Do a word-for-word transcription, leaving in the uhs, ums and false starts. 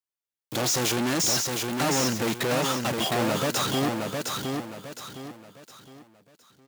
Dans sa jeunesse, Dans sa jeunesse Harold Baker apprend la batterie, la batterie, la batterie.